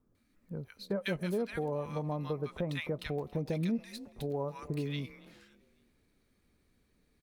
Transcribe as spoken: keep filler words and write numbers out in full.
Jag, jag, jag funderar på vad man behöver tänka på, tänka nytt på kring